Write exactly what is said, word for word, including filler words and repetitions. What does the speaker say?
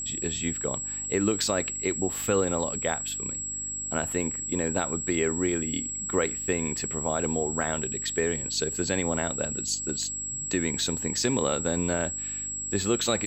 as you've gone, it looks like it will fill in a lot of gaps for me. And I think, you know, that would be a really great thing to provide a more rounded experience. So if there's anyone out there that's that's doing something similar, then uh, this looks like